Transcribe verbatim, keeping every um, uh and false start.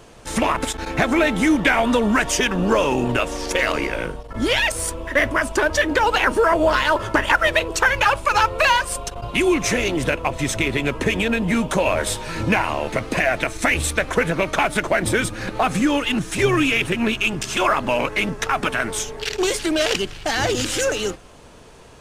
Flops have led you down the wretched road of failure. Yes! It was touch and go there for a while, but everything turned out for the best! You will change that obfuscating opinion in due course. Now, prepare to face the critical consequences of your infuriatingly incurable incompetence. Mister Maggot, I assure you,